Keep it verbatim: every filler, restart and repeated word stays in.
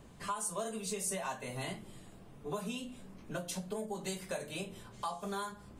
खास वर्ग विशेष से आते हैं, वही नक्षत्रों को देख करके अपना